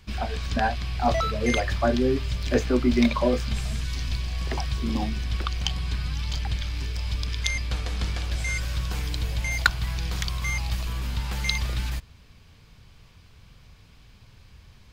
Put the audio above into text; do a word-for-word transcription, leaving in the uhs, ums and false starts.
I would snap out the way, like sideways. I'd still be getting close and like, you know.